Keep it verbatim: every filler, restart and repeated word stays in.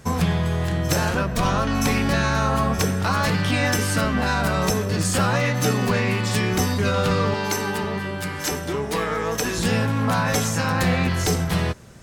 that upon me now I can't somehow decide the way to go. The world is in my sights.